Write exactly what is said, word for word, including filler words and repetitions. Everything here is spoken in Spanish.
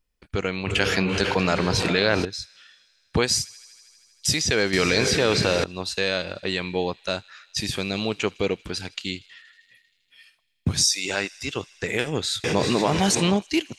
pero hay mucha gente con armas ilegales. Pues sí se ve violencia, o sea, no sé, a- allá en Bogotá sí suena mucho, pero pues aquí, pues sí hay tiroteos. No, no, más no tiroteos,